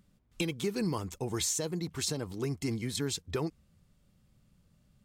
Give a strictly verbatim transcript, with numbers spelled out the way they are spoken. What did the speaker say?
In a given month, over seventy percent of LinkedIn users don't